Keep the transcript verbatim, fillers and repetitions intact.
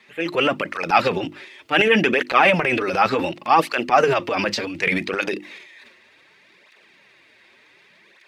கொல்லப்பட்டுள்ளதாகவும் பனிரெண்டு பேர் காயமடைந்துள்ளதாகவும் ஆப்கன் பாதுகாப்பு அமைச்சகம் தெரிவித்துள்ளது.